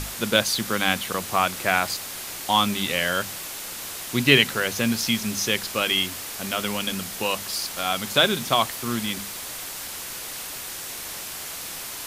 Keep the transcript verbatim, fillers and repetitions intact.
the best Supernatural podcast on the air. We did it, Chris. End of season six, buddy. Another one in the books. Uh, I'm excited to talk through the